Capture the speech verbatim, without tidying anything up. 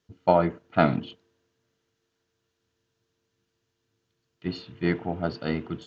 for five pounds. This vehicle has a good